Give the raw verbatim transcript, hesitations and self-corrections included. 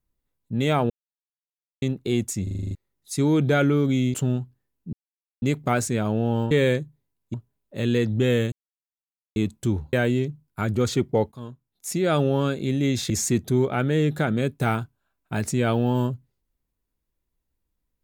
ní àwọn nineteen eighty tí ó dá lórí tún nípasẹ̀ àwọn iṣẹ́ ẹlẹgbẹ́ ètò ayé àjọṣepọ̀ kan tí àwọn ilé-iṣẹ́ ìṣètò Amẹ́ríkà mẹ́ta àti àwọn